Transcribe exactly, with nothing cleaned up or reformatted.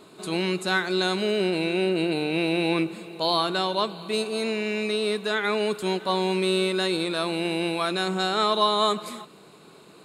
أنتم تعلمون قال رب إني دعوت قومي ليلا ونهارا